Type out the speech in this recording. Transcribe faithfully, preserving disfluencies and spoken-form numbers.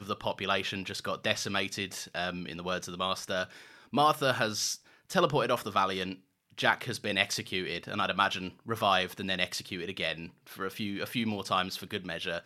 of the population just got decimated, um, in the words of the Master. Martha has teleported off the Valiant. Jack has been executed, and I'd imagine revived and then executed again for a few a few more times for good measure.